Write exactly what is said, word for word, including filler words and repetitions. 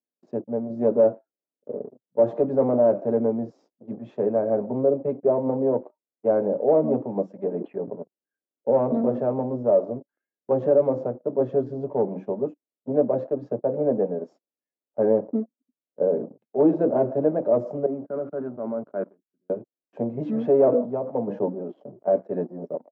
hissetmemiz ya da, eee, başka bir zamana ertelememiz gibi şeyler, yani, bunların pek bir anlamı yok. Yani, o an yapılması gerekiyor bunun. O Hı an hı. başarmamız lazım. Başaramazsak da başarısızlık olmuş olur. Yine başka bir sefer yine deneriz. Hani, Hı. eee, o yüzden ertelemek aslında insana sadece zaman kaybettiriyor. Çünkü Hı hiçbir şey yap hı. yapmamış oluyorsun ertelediğin zaman.